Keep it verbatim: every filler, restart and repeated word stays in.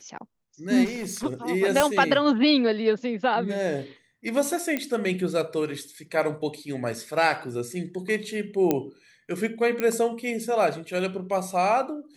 Não é isso? E Deu um assim, padrãozinho ali, assim, sabe? né? E você sente também que os atores ficaram um pouquinho mais fracos, assim? Porque, tipo, eu fico com a impressão que, sei lá, a gente olha pro passado.